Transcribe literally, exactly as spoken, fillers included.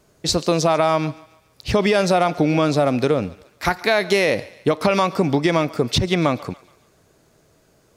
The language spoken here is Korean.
있었던 사람, 협의한 사람, 공모한 사람들은 각각의 역할만큼, 무게만큼, 책임만큼